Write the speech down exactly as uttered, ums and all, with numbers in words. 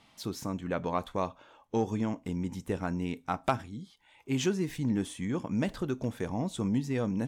au sein du laboratoire Orient et Méditerranée à Paris, et Joséphine Le Sur, maître de conférence au Muséum